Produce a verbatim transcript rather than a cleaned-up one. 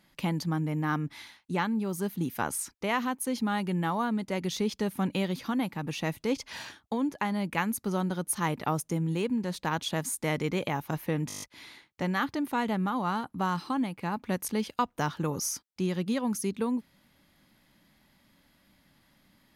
kennt man den Namen Jan-Josef Liefers. Der hat sich mal genauer mit der Geschichte von Erich Honecker beschäftigt und eine ganz besondere Zeit aus dem Leben des Staatschefs der D D R verfilmt. Denn nach dem Fall der Mauer war Honecker plötzlich obdachlos. Die Regierungssiedlung